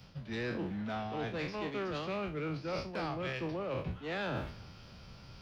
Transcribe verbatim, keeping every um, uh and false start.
Did not. Little Thanksgiving well, there was time, but it was definitely left to left. Yeah.